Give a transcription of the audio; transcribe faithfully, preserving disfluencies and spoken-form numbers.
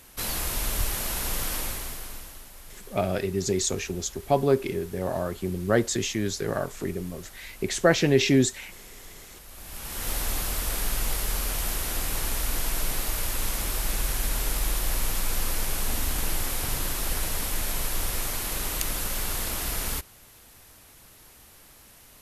Uh, it is a socialist republic. It, there are human rights issues. There are freedom of expression issues.